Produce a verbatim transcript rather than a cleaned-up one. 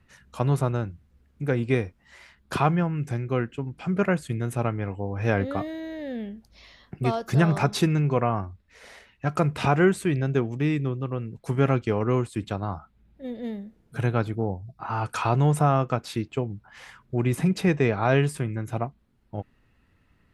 간호사는, 그러니까 이게 감염된 걸 좀 판별할 수 있는 사람이라고 해야 할까? 음, 이게 그냥 맞아. 다치는 거랑 약간 다를 수 있는데 우리 눈으로는 구별하기 어려울 수 있잖아. 응, 응. 그래가지고, 아, 간호사 같이 좀 우리 생체에 대해 알 수 있는 사람? 어,